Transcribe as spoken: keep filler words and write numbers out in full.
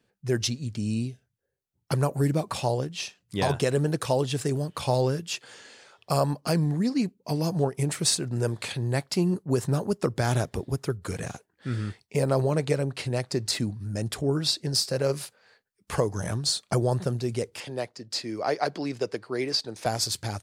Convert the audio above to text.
their G E D. I'm not worried about college. Yeah. I'll get them into college if they want college. Um, I'm really a lot more interested in them connecting with not what they're bad at, but what they're good at. Mm-hmm. And I want to get them connected to mentors instead of programs. I want them to get connected to, I, I believe that the greatest and fastest path